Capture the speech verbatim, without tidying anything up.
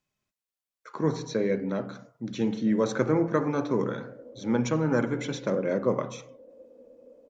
"Wkrótce jednak, dzięki łaskawemu prawu natury, zmęczone nerwy przestały reagować."